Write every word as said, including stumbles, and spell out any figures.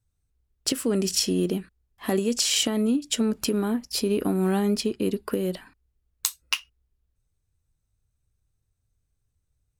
kifundikiire hariyo ekishushani ky'omutima kiri omu rangi erikwera.